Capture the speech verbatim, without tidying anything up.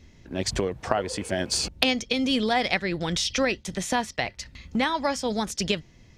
next to a privacy fence. And Indy led everyone straight to the suspect. Now Russell wants to give